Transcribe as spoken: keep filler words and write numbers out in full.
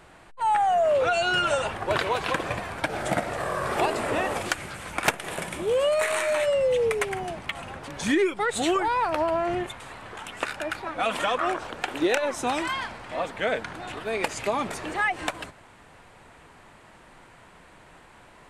Oh! Watch, watch, watch. Watch it. Woo! First boy. try. First try. That was double? Yeah, son. That was good. I think it stomped. He's high.